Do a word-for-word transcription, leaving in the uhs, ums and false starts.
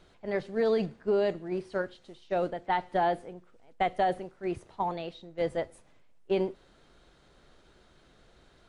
And there's really good research to show that that does, inc that does increase pollination visits in